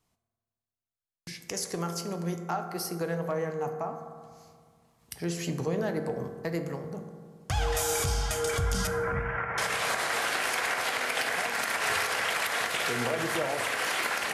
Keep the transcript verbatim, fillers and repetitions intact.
Qu'est-ce que Martine Aubry a que Ségolène Royal n'a pas? Je suis brune, elle est blonde. Elle est blonde. C'est une vraie différence.